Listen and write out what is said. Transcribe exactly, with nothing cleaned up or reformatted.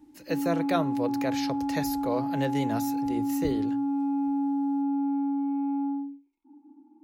y ddarganfod ger siop Tesco yn y ddinas ddydd Sul.